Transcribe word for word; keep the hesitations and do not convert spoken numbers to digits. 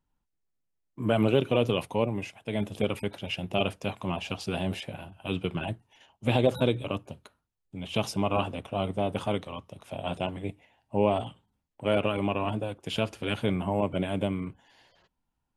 بقى من غير قراءة الأفكار، مش محتاج أنت تقرا فكرة عشان تعرف تحكم على الشخص ده هيمشي هيظبط معاك. وفي حاجات خارج إرادتك، إن الشخص مرة واحدة يكرهك، ده ده خارج إرادتك، فهتعمل إيه؟ هو غير رأيه مرة واحدة، اكتشفت في الآخر إن هو بني آدم